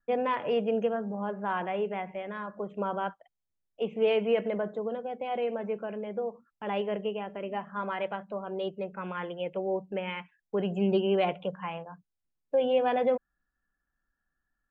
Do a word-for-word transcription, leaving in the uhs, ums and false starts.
जितना ये जिनके पास बहुत ज्यादा ही पैसे है ना, कुछ माँ बाप इसलिए भी अपने बच्चों को ना कहते हैं अरे मजे करने दो, पढ़ाई करके क्या करेगा, हमारे पास तो हमने इतने कमा लिए तो वो उसमें है, पूरी जिंदगी बैठ के खाएगा। तो ये वाला जो